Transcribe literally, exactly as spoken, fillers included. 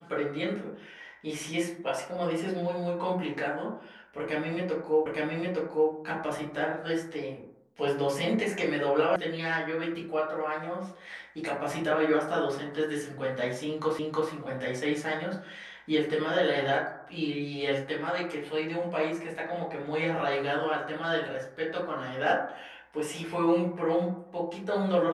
aprendiendo. Y sí es, así como dices, muy, muy complicado, porque a mí me tocó, porque a mí me tocó capacitar, este, pues docentes que me doblaban. Tenía yo veinticuatro años y capacitaba yo hasta docentes de cincuenta y cinco, cincuenta y seis años. Y el tema de la edad y el tema de que soy de un país que está como que muy arraigado al tema del respeto con la edad, pues sí fue un, un poquito un dolor